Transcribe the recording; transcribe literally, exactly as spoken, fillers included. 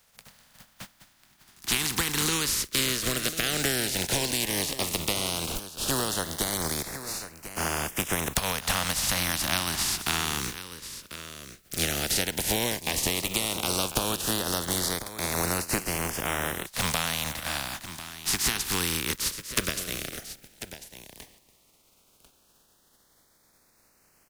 James Brandon Lewis is one of the founders and co-leaders of the band Heroes Are Gang Leaders, uh, featuring the poet Thomas Sayers Ellis. Um, you know, I've said it before, I say it again. I love poetry, I love music, and when those two things are combined uh, successfully, it's the best thing ever.